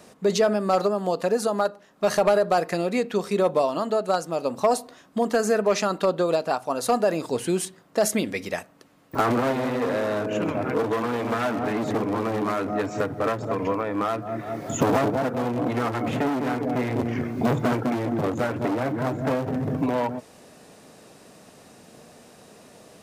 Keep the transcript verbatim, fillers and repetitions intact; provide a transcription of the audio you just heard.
به جمع مردم معترض آمد و خبر برکناری توخی را به آنان داد و از مردم خواست منتظر باشند تا دولت افغانستان در این خصوص تصمیم بگیرد. همراه ارگانهای محل، رئیس ارگانهای محل، سرپرست ارگانهای محل صحبت کردم. اینا هم شنیدن که گفتن که تا ظرف یک هفته ما